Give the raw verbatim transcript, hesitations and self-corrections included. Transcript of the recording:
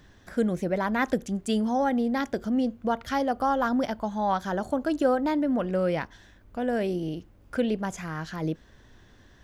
คือหนูเสียเวลาหน้าตึกจริงๆเพราะวันนี้หน้าตึกเขามีวัดไข้แล้วก็ล้างมือแอลกอฮอล์ค่ะแล้วคนก็เยอะแน่นไปหมดเลยอ่ะก็เลยขึ้นลิฟต์มาช้าค่ะลิฟต์